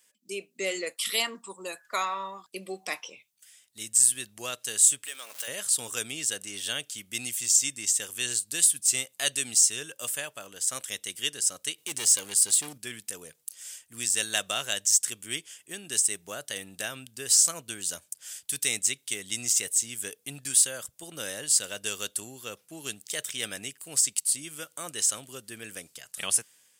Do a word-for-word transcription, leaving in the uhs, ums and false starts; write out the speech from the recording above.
des belles crèmes pour le corps, des beaux paquets. Les dix-huit boîtes supplémentaires sont remises à des gens qui bénéficient des services de soutien à domicile offerts par le Centre intégré de santé et de services sociaux de l'Outaouais. Louiselle Labarre a distribué une de ces boîtes à une dame de cent deux ans. Tout indique que l'initiative Une douceur pour Noël sera de retour pour une quatrième année consécutive en décembre deux mille vingt-quatre. Et on sait